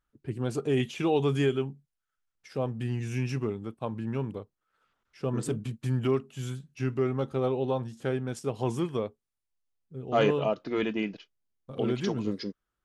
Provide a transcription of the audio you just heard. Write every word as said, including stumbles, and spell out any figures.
Peki mesela Eiichiro Oda diyelim şu an bin yüzüncü bölümde tam bilmiyorum da. Şu an Hı hı. mesela bi- bin dört yüzüncü bölüme kadar olan hikaye mesela hazır da e, Hayır, onu artık öyle değildir. ha, öyle Onunki değil çok uzun midir? çünkü.